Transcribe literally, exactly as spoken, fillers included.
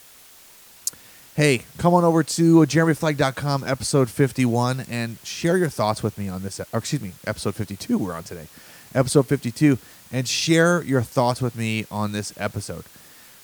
Hey, come on over to jeremy flagg dot com, episode fifty-one, and share your thoughts with me on this. Or excuse me, episode fifty-two we're on today. Episode fifty-two, and share your thoughts with me on this episode.